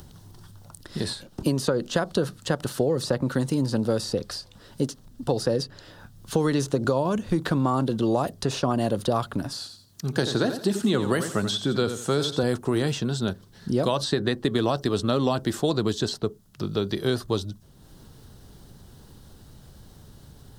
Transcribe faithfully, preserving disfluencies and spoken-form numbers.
Yes. In so chapter chapter four of Second Corinthians and verse six, it's, Paul says, "For it is the God who commanded light to shine out of darkness." Okay, so that's definitely a reference to the first day of creation, isn't it? Yep. God said, "Let there be light." There was no light before. There was just the the, the, the earth was